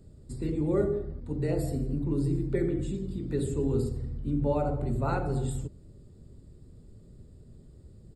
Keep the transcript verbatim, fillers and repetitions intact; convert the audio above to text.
exterior pudesse, inclusive, permitir que pessoas, embora privadas de sua